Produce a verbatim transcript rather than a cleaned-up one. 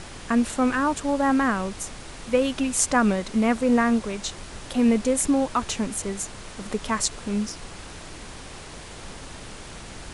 and from out all their mouths, vaguely stammered in every language, came the dismal utterances of the Cascoons.